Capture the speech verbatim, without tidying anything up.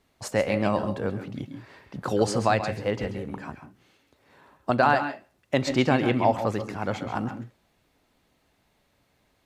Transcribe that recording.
aus der Enge und irgendwie die, die große, weite Welt erleben kann. Und da entsteht dann eben auch, was ich gerade schon an